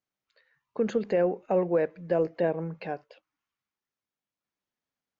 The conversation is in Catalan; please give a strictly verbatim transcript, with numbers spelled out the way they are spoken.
Consulteu el web del Termcat.